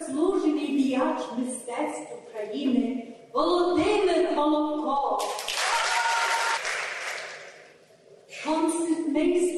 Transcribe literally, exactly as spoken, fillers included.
заслужений діяч мистецтв України Володимир Головко. Константин